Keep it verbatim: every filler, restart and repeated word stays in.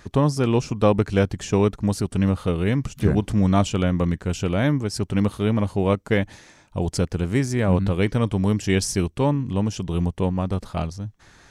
הסרטון הזה לא שודר בכלי התקשורת כמו סרטונים אחרים, פשוט תראו תמונה שלהם במקרה שלהם, וסרטונים אחרים אנחנו רק ערוצי הטלוויזיה או אתרי אינטרנט אומרים שיש סרטון, לא משדרים אותו, מה דעתך על זה?